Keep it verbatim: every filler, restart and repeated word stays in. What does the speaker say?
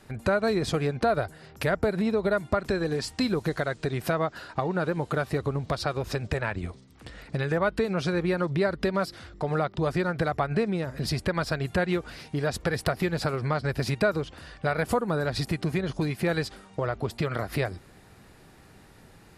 y desorientada, que ha perdido gran parte del estilo que caracterizaba a una democracia con un pasado centenario. En el debate no se debían obviar temas como la actuación ante la pandemia, el sistema sanitario y las prestaciones a los más necesitados, la reforma de las instituciones judiciales o la cuestión racial.